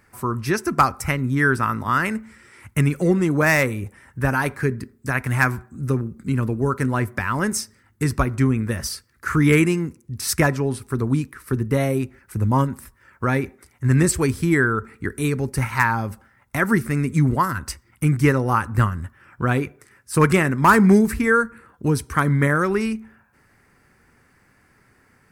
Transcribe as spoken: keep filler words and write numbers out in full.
for just about ten years online. And the only way that I could, that I can have the, you know, the work and life balance is by doing this, creating schedules for the week, for the day, for the month, right? And then this way here, you're able to have everything that you want and get a lot done, right? So again, my move here was primarily